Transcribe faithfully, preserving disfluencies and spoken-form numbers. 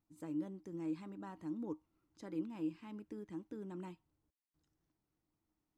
giải ngân từ ngày hai mươi ba tháng một cho đến ngày hai mươi tư tháng tư năm nay.